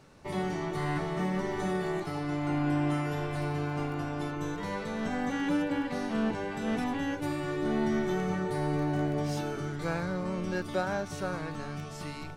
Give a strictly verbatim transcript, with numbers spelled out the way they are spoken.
Surrounded by silence, he